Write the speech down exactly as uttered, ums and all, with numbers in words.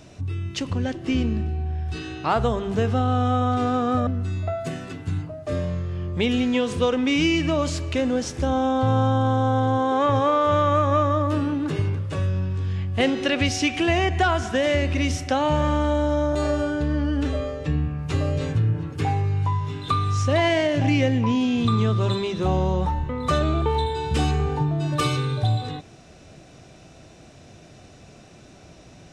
Chocolatín, ¿a dónde van? Mil niños dormidos que no están entre bicicletas de cristal. Se ríe el niño dormido.